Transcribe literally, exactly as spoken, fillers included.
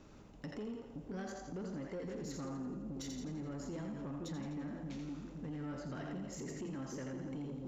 I think last birth my dad is from when he was young, from China, when he was about I think sixteen or seventeen.